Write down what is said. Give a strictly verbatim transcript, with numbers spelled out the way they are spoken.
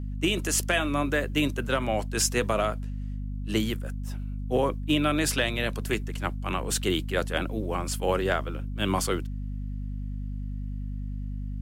Det är inte spännande, det är inte dramatiskt, det är bara livet. Och innan ni slänger er på Twitterknapparna och skriker att jag är en oansvarig jävel med en massa ut